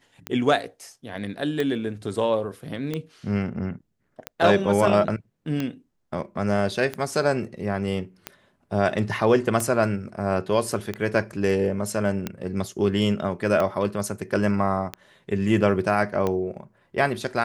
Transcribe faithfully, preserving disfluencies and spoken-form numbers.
الوقت، يعني نقلل الانتظار، فاهمني؟ امم او طيب هو مثلا. انا مم. أنا شايف مثلا يعني آه، انت حاولت مثلا آه، توصل فكرتك لمثلا المسؤولين او كده، او حاولت مثلا تتكلم مع الليدر بتاعك، او يعني بشكل